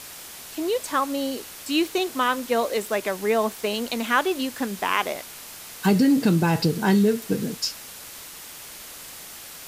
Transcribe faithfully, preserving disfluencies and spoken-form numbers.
Can you tell me, do you think mom guilt is like a real thing, and how did you combat it? I didn't combat it. I lived with it.